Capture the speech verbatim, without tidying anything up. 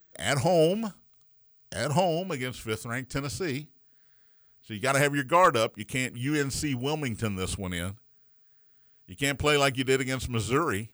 at home, at home against fifth-ranked Tennessee. So you got to have your guard up. You can't U N C Wilmington this one in. You can't play like you did against Missouri.